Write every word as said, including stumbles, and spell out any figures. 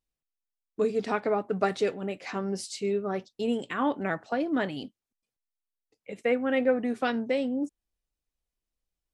we can talk about the budget when it comes to like eating out and our play money. If they want to go do fun things,